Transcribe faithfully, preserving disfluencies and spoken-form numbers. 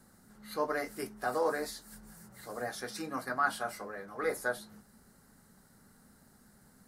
sobre dictadores, sobre asesinos de masa, sobre noblezas.